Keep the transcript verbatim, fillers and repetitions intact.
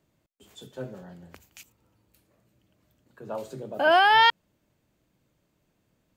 September, I mean. Because I was thinking about this. Uh